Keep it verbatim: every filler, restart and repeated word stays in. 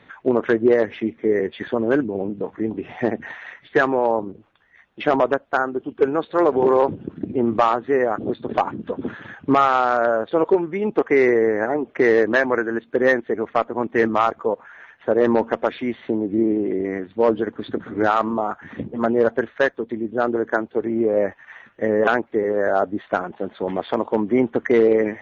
uno tra i dieci che ci sono nel mondo, quindi stiamo diciamo adattando tutto il nostro lavoro in base a questo fatto, ma sono convinto che anche memore delle esperienze che ho fatto con te, Marco, saremo capacissimi di svolgere questo programma in maniera perfetta utilizzando le cantorie eh, anche a distanza. Insomma, sono convinto che